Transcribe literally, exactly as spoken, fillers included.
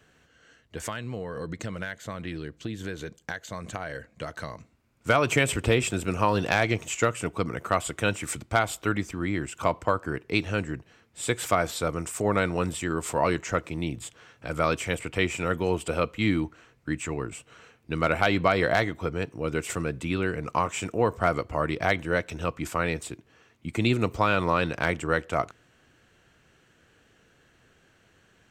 To find more or become an Axon dealer, please visit axon tire dot com. Valley Transportation has been hauling ag and construction equipment across the country for the past thirty-three years. Call Parker at eight hundred, six five seven, four nine one zero for all your trucking needs. At Valley Transportation, our goal is to help you reach yours. No matter how you buy your ag equipment, whether it's from a dealer, an auction, or a private party, AgDirect can help you finance it. You can even apply online at ag direct dot com.